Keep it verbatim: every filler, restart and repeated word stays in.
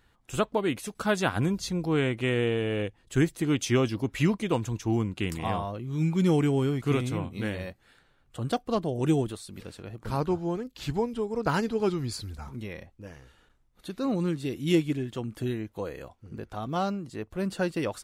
조작법에 익숙하지 않은 친구에게 조이스틱을 쥐어주고 비웃기도 엄청 좋은 게임이에요. 아, 은근히 어려워요, 이 그렇죠. 게임. 네. 예. 전작보다 더 어려워졌습니다, 제가 해보니까. God of War는 기본적으로 난이도가 좀 있습니다. 예. 네. 어쨌든 오늘 이제 이 얘기를 좀 드릴 거예요. 음. 근데 다만 이제 프랜차이즈의 역사